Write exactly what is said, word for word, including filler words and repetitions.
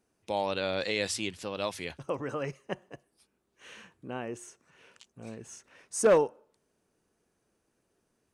ball at uh, A S E in Philadelphia. Oh, really? Nice. Nice. So